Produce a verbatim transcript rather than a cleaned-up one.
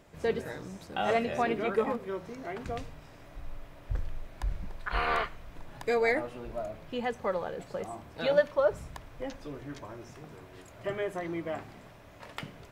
So just okay. at any point, if you go, guilty, I can go. Ah! Go where? That was really loud. He has portal at his place. Oh. Do you live close? Yeah. It's over here behind the scenes. Ten minutes, I can be back.